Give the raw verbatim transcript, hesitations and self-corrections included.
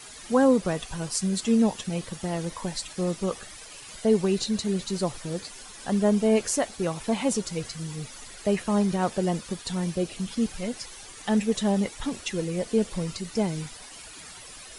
Well-bred persons do not make a bare request for a book. They wait until it is offered, and then they accept the offer hesitatingly. They find out the length of time they can keep it, and return it punctually at the appointed day.